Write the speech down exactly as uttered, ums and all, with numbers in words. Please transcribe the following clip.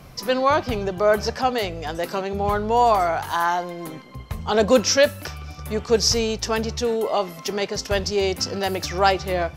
It's been working. The birds are coming, and they're coming more and more. And on a good trip, you could see twenty-two of Jamaica's twenty-eight endemics right here.